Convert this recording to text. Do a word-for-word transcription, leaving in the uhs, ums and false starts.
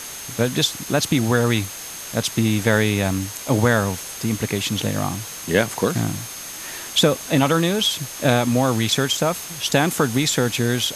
But just let's be wary. Let's be very um, aware of the implications later on. Yeah, of course. Yeah. So in other news, uh, more research stuff. Stanford researchers